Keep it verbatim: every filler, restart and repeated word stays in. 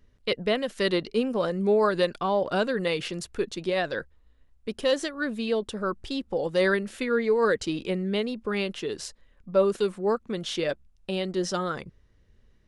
It benefited England more than all other nations put together, because it revealed to her people their inferiority in many branches, both of workmanship and design.